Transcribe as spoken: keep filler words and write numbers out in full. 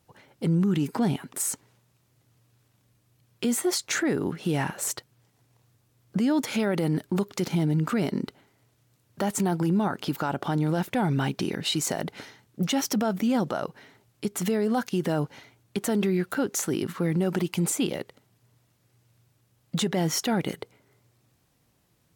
and moody glance. "Is this true?" he asked. The old harridan looked at him and grinned. "That's an ugly mark you've got upon your left arm, my dear," she said, "just above the elbow. It's very lucky, though. It's under your coat sleeve where nobody can see it." Jabez started.